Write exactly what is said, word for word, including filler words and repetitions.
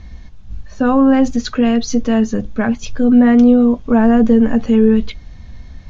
Thorless describes it as a practical manual rather than a theoretical.